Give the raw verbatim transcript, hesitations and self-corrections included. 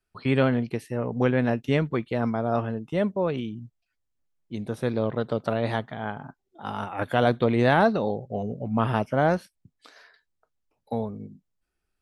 giro en el que se vuelven al tiempo y quedan varados en el tiempo y, y entonces lo retrotraes acá, a, acá a la actualidad o, o- o más atrás. O,